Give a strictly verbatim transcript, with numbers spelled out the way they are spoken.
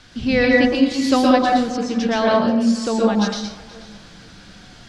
Here, thank you so much for listening to Trello. It means so much.